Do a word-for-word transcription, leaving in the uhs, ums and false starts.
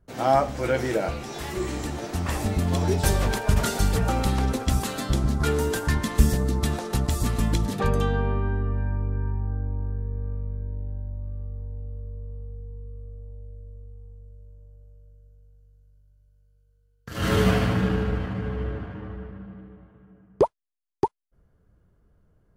A bude virar.